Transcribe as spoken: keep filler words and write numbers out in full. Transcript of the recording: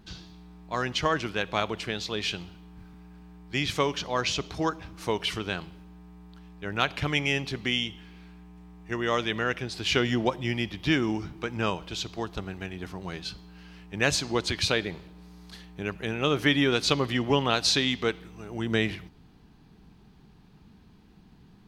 are in charge of that Bible translation. These folks are support folks for them. They're not coming in to be, here we are, the Americans, to show you what you need to do, but no, to support them in many different ways. And that's what's exciting. In, a, in another video that some of you will not see, but we may